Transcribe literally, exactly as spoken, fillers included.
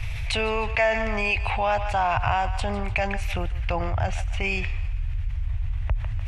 Cu kan nih khua caah cun kan sut tung a si.